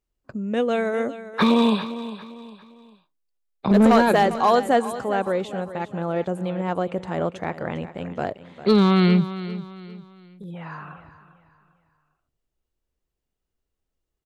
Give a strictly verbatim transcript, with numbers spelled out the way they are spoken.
Miller. Oh That's all God. it says. All it says is collaboration with Mac Miller. It doesn't even have like a title track or anything, but mm. yeah.